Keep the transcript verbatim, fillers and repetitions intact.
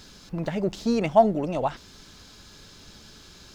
มึงจะให้กูขี้ในห้องกูหรือไงวะ